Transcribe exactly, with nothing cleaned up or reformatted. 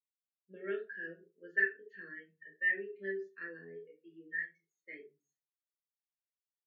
Morocco was at the time a very close ally of the United States.